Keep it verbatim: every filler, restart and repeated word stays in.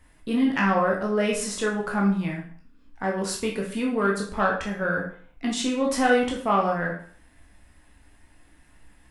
In an hour a lay sister will come here. I will speak a few words apart to her, and she will tell you to follow her."